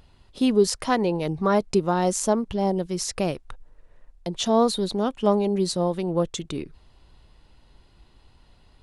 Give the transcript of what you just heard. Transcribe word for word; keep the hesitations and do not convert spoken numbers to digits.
He was cunning and might devise some plan of escape, and Charles was not long in resolving what to do.